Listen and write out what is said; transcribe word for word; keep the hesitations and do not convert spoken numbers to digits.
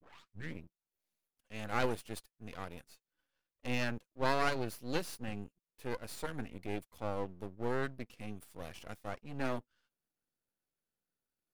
And I was just in the audience. And while I was listening to a sermon that you gave called The Word Became Flesh, I thought, you know,